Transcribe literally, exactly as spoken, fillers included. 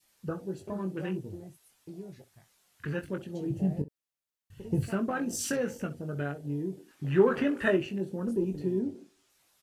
don't respond with evil. Because that's what you're going to be tempted. If somebody says something about you, your temptation is going to be to